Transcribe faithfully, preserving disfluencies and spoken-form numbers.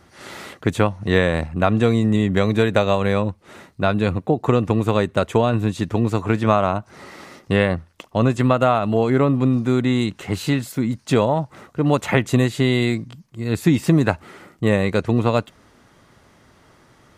그죠? 예. 남정희 님이 명절이 다가오네요. 남정희 꼭 그런 동서가 있다. 조한순 씨 동서 그러지 마라. 예. 어느 집마다 뭐 이런 분들이 계실 수 있죠. 그럼 뭐 잘 지내실 수 있습니다. 예. 그러니까 동서가